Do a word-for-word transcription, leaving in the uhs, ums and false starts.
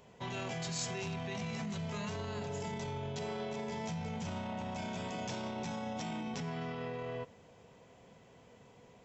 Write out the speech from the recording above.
Love to sleep in the bath.